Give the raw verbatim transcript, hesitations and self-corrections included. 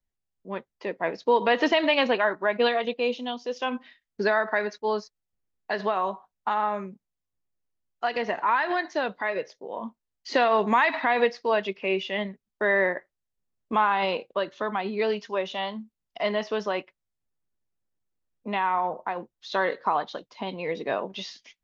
went to private school, but it's the same thing as like our regular educational system because there are private schools as well. Um, like I said, I went to a private school. So my private school education for my like for my yearly tuition, and this was like now I started college like ten years ago, just